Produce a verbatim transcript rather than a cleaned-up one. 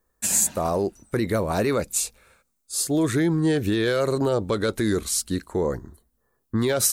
стал приговаривать: «Служи мне верно, богатырский конь, не